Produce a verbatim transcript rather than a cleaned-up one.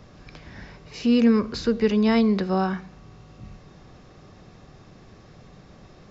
фильм супернянь два